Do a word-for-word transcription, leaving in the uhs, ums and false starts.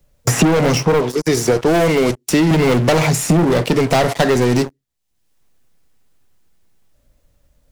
سيوة مشهورة بزيت الزيتون والتين والبلح السيوي، أكيد أنت عارف حاجة زي دي.